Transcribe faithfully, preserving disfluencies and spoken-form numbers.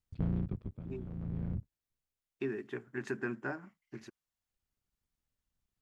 aislamiento total de la humanidad. Y de hecho, el setenta, el